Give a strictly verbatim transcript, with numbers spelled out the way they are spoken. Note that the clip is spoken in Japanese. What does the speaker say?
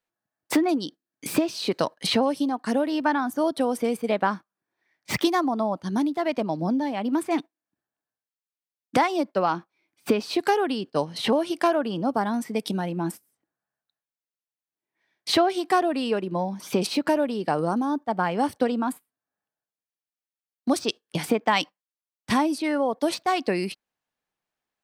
常に摂取と消費のカロリーバランスを調整すれば、好きなものをたまに食べても問題ありません。ダイエットは摂取カロリーと消費カロリーのバランスで決まります。消費カロリーよりも摂取カロリーが上回った場合は太ります。もし痩せたい、体重を落としたいという人